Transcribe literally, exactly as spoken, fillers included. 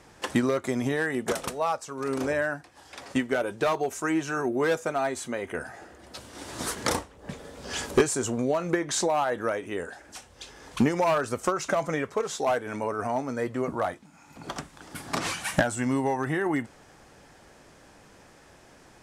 You look in here, you've got lots of room there. You've got a double freezer with an ice maker. This is one big slide right here. Newmar is the first company to put a slide in a motorhome, and they do it right. As we move over here, we